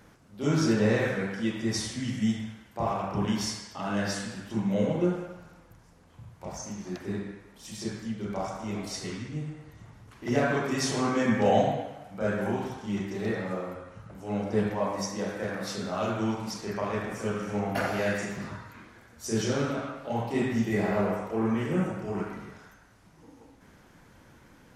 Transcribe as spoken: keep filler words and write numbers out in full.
Deux élèves qui étaient suivis par la police à l'insu de tout le monde, parce qu'ils étaient susceptibles de partir en Syrie, et à côté, sur le même banc, ben, d'autres qui étaient euh, volontaires pour Amnesty International, d'autres qui se préparaient pour faire du volontariat, et cetera. Ces jeunes en quête d'idéal, alors pour le meilleur ou pour le pire?